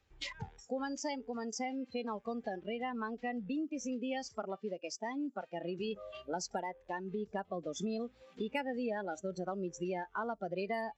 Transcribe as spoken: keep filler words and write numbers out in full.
Comencem, comencem fent el compte enrere. Manquen vint-i-cinc dies per la fi d'aquest any perquè arribi l'esperat canvi cap al dos mil i cada dia a les dotze del migdia a la Pedrera